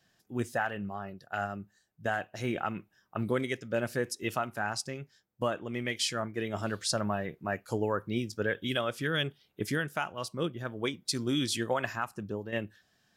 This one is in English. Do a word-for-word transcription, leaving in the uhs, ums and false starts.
with that in mind, um, that, hey, I'm, I'm going to get the benefits if I'm fasting, but let me make sure I'm getting one hundred percent of my, my caloric needs. But, you know, if you're in, if you're in fat loss mode, you have weight to lose, you're going to have to build in